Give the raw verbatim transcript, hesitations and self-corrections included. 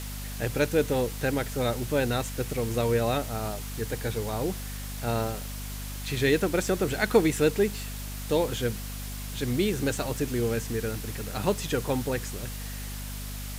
Aj preto je to téma, ktorá úplne nás s Petrom zaujala a je taká, že wow. A, čiže je to presne o tom, že ako vysvetliť to, že, že my sme sa ocitli vo vesmíre napríklad a hoci čo komplexné.